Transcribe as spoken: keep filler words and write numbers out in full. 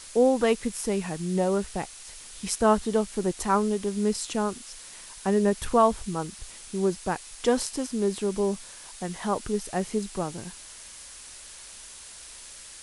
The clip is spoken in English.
All they could say had no effect. He started off with a talent of mischance, and in the twelfth month he was back just as miserable and helpless as his brother.